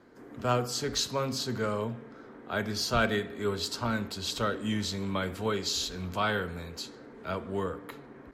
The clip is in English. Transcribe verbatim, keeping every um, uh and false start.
About six months ago, I decided it was time to start using my voice environment at work.